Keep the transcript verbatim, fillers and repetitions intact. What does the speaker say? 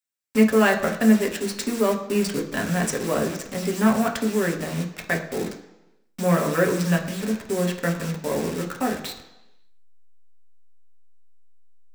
Nikolai Parfenovitch was too well pleased with them as it was, and did not want to worry them with trifles. Moreover, it was nothing but a foolish drunken quarrel over cards.